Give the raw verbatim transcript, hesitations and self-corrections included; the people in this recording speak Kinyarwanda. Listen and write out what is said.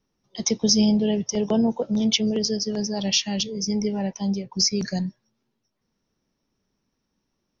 Ati “Kuzihindura biterwa n'uko inyinshi muri zo ziba zarashaje izindi baratangiye kuzigana